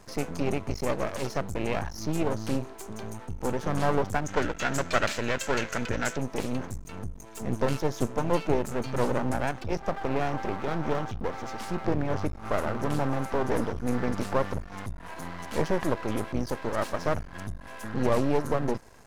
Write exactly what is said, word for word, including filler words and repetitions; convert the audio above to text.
se quiere que se haga esa pelea sí o sí. Por eso no lo están colocando para pelear por el campeonato interino. Entonces supongo que reprogramarán esta pelea entre Jon Jones versus Stipe Miocic para algún momento del dos mil veinticuatro. Eso es lo que yo pienso que va a pasar. Y ahí es donde